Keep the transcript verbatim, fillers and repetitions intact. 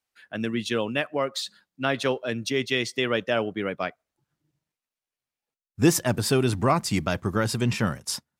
and the regional networks. Nigel and J J, stay right there. We'll be right back. This episode is brought to you by Progressive Insurance.